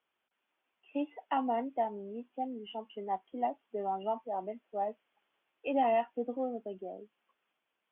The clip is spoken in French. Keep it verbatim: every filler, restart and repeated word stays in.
Chris Amon termine huitième du championnat pilotes devant Jean-Pierre Beltoise et derrière Pedro Rodriguez.